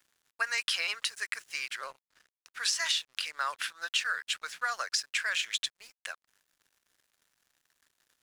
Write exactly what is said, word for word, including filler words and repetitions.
When they came to the cathedral, the procession came out from the church with relics and treasures to meet them.